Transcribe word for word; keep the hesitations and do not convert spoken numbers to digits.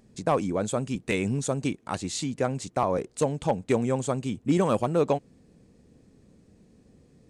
一道议员选举、地方选举，也是四天一道的总统、中央选举，你拢会烦恼讲。